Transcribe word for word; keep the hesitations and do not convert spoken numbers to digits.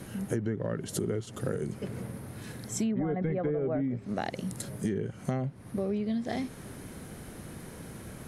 They big artists too. That's crazy. So you, you want to be able to work be, with somebody? Yeah. Huh? What were you gonna say?